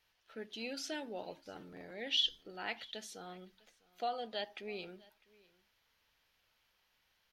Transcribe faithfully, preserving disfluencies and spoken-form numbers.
Producer Walter Mirisch liked the song "Follow That Dream".